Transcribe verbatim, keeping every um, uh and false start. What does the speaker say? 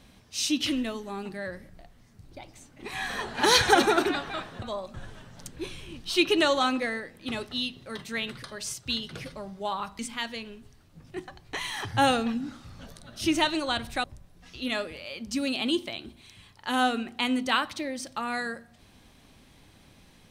she can no longer, yikes. um, she can no longer, you know, eat or drink or speak or walk. She's having, um, she's having a lot of trouble, you know, doing anything. Um, and the doctors are